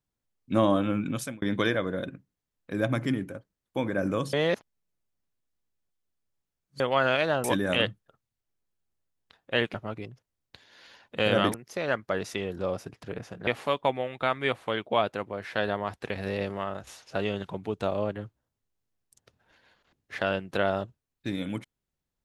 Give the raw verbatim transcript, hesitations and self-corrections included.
No, no, no sé muy bien cuál era, pero el, el de las maquinitas. Supongo que era el dos. Es, eh, bueno, eran el, Pixeleado. el Cash Machine. Eh, Era pix- sí, eran parecidos el dos el tres. El que fue como un cambio fue el cuatro porque ya era más tres D, más salió en el computador, ya de entrada. sí, mucho.